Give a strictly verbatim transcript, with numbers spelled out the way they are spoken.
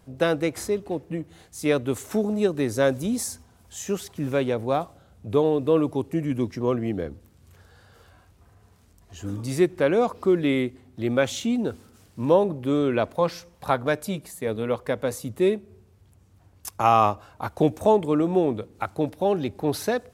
d'indexer le contenu, c'est-à-dire de fournir des indices sur ce qu'il va y avoir dans, dans le contenu du document lui-même. Je vous disais tout à l'heure que les, les machines manquent de l'approche pragmatique, c'est-à-dire de leur capacité à, à comprendre le monde, à comprendre les concepts